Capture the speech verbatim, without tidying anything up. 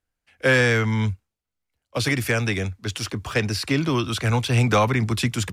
Øhm, og så kan de fjerne det igen. Hvis du skal printe skilte ud, du skal have nogen til at hænge det op i din butik, du skal